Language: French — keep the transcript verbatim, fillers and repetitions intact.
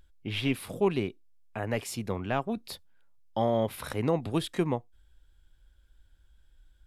J'ai frôlé un accident de la route en freinant brusquement.